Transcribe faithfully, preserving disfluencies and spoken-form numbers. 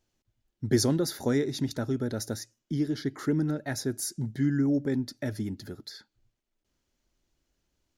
Besonders freue ich mich darüber, dass das irische Criminal Assets Bülobend erwähnt wird.